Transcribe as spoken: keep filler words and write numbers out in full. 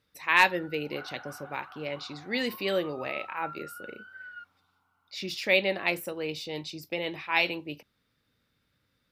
have invaded Czechoslovakia, and she's really feeling away, obviously. She's trained in isolation. She's been in hiding because